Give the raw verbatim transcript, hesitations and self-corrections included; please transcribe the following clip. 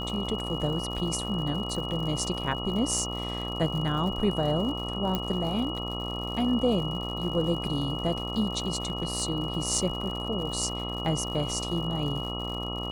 substituted for those peaceful notes of domestic happiness that now prevail throughout the land? And then you will agree that each is to pursue his separate course as best he may.